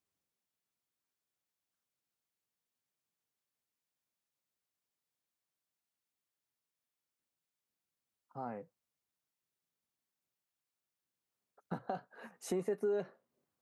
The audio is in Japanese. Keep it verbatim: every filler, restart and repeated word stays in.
はい。新設